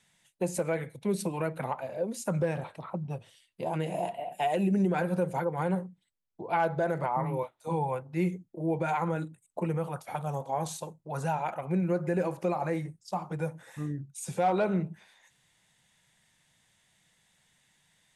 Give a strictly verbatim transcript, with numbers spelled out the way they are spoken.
لسه فاكر، كنت لسه من قريب، كان ع- لسه امبارح كان حد يعني أ- اقل مني معرفه في حاجه معينه، وقعد بقى انا مم. بعوض هو قد ايه، وهو بقى عمل كل ما يغلط في حاجه انا اتعصب وازعق، رغم ان الواد ده ليه افضل عليا صاحبي ده. مم. بس فعلا